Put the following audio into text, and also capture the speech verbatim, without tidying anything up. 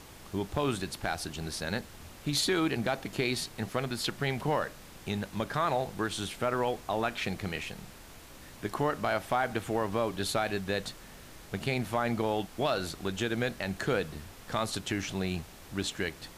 who opposed its passage in the Senate. He sued and got the case in front of the Supreme Court in McConnell versus Federal Election Commission. The court, by a five to four vote, decided that McCain-Feingold was legitimate and could constitutionally restrict